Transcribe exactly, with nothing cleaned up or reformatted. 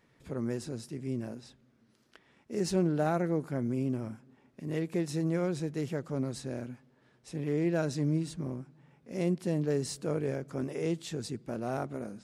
promesas divinas. Es un largo camino en el que el Señor se deja conocer, se revela a sí mismo, entra en la historia con hechos y palabras,